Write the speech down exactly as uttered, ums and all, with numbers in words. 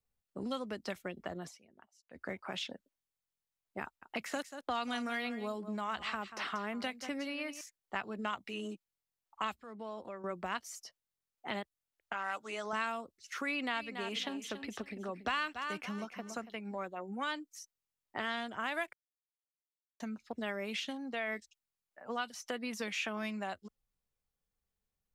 a little bit different than a C M S, but great question. Yeah. Accessible online learning will not have timed activities. That would not be operable or robust. And uh, we allow free navigation so people can go back. They can look at something more than once. And I recommend some full narration. There, a lot of studies are showing that